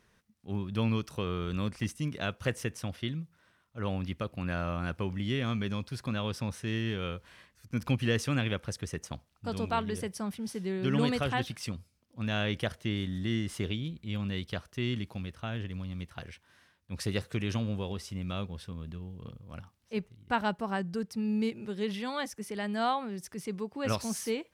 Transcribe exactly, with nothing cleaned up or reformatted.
au, dans, notre, euh, dans notre listing à près de sept cents films. Alors, on ne dit pas qu'on n'a pas oublié, hein, mais dans tout ce qu'on a recensé, euh, toute notre compilation, on arrive à presque sept cents. Quand Donc, on parle de sept cents films, c'est de, de long métrage, métrage de fiction. On a écarté les séries et on a écarté les courts-métrages et les moyens-métrages. Donc, c'est-à-dire que les gens vont voir au cinéma, grosso modo. Euh, voilà. Et par rapport à d'autres mé- régions, est-ce que c'est la norme ? Est-ce que c'est beaucoup ? Est-ce Alors, qu'on sait ?